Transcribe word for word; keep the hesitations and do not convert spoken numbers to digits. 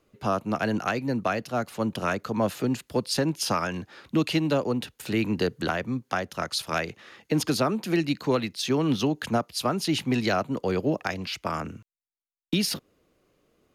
Partner einen eigenen Beitrag von drei Komma fünf Prozent zahlen. Nur Kinder und Pflegende bleiben beitragsfrei. Insgesamt will die Koalition so knapp zwanzig Milliarden Euro einsparen. Israel